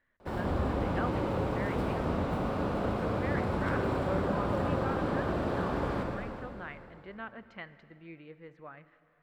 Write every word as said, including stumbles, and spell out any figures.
Did not attend to the beauty of his wife.